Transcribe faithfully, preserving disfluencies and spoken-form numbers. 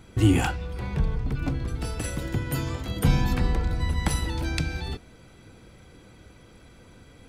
Dia.